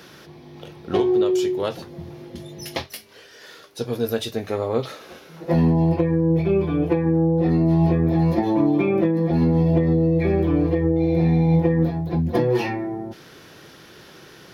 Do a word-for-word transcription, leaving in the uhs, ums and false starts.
Lub na przykład, zapewne znacie ten kawałek.